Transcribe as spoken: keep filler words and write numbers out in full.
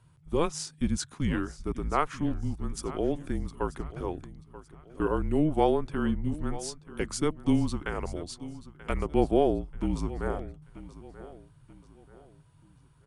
Thus, it is clear that the natural movements of all things are compelled. There are no voluntary movements except those of animals, and above all, those of man.